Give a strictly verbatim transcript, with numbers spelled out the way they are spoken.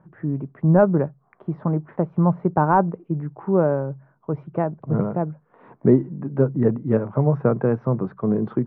plus, les plus nobles qui sont les plus facilement séparables et du coup euh, recyclables. recyclables. Voilà. Mais il y a, y a vraiment, c'est intéressant parce qu'on a un truc